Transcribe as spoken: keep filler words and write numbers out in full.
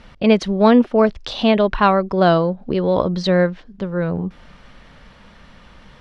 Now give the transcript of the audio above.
In its one-fourth candle power glow, we will observe the room.